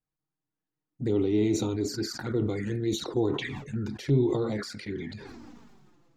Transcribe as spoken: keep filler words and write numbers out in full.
Their liaison is discovered by Henry's court and the two are executed.